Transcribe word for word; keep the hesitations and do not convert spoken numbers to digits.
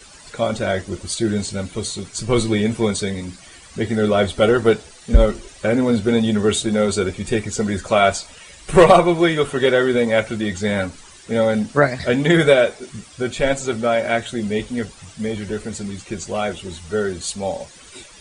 contact with the students, and I'm supposedly influencing and making their lives better. But you know, anyone who's been in university knows that if you take somebody's class, probably you'll forget everything after the exam. You know, and right. I knew that the chances of my actually making a major difference in these kids' lives was very small.